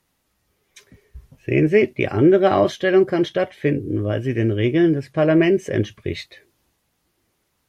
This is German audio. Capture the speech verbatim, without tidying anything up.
Sehen Sie, die andere Ausstellung kann stattfinden, weil sie den Regeln des Parlaments entspricht.